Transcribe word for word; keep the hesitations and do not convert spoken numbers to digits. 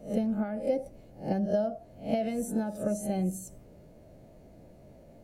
faint-hearted, cantó Heaven's Not for Saints.